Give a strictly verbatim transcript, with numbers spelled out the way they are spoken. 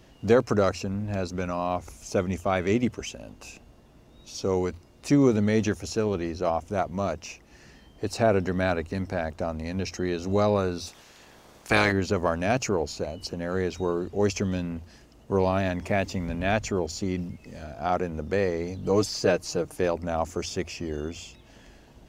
Their production has been off seventy-five, eighty percent. So with two of the major facilities off that much, it's had a dramatic impact on the industry, as well as failures of our natural sets in areas where oystermen rely on catching the natural seed uh, out in the bay. Those sets have failed now for six years.